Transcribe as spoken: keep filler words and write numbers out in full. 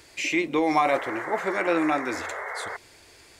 și două maratonuri. O femeie de un an de zile.